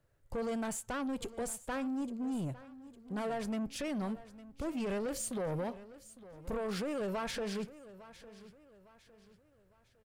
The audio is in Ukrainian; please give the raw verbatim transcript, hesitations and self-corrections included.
коли настануть останні дні, належним чином повірили в Слово, прожили ваше життя.